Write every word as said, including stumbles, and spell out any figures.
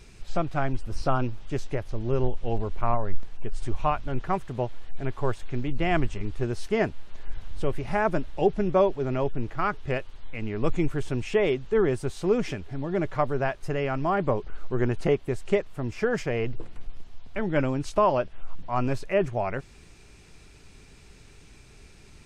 sometimes the sun just gets a little overpowering, gets too hot and uncomfortable, and of course it can be damaging to the skin. So if you have an open boat with an open cockpit and you're looking for some shade, there is a solution, and we're going to cover that today on my boat. We're going to take this kit from SureShade and we're going to install it on this Edgewater.